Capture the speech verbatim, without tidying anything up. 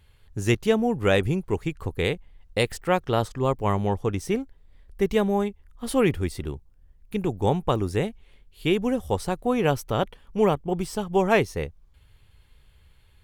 যেতিয়া মোৰ driving প্ৰশিক্ষকে extra class লোৱাৰ পৰামৰ্শ দিছিল তেতিয়া মই আচৰিত হৈছিলোঁ কিন্তু গম পালোঁ যে সেইবোৰে সঁচাকৈ ৰাস্তাত মোৰ আত্মবিশ্বাস বঢ়াইছে।